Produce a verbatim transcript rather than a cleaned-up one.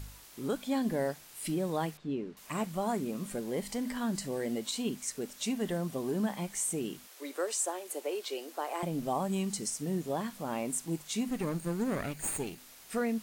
Look younger, feel like you. Add volume for lift and contour in the cheeks with Juvederm Voluma X C. Reverse signs of aging by adding volume to smooth laugh lines with Juvederm Voluma X C. For